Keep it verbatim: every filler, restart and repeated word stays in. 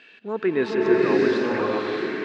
Lumpiness isn't always wrong.